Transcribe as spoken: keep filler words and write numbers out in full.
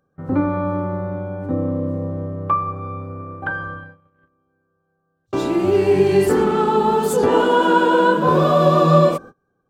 Jesus, Lamb of